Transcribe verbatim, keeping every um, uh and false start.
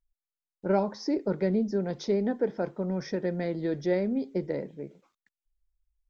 Roxy organizza una cena per far conoscere meglio Jamie e Darryl.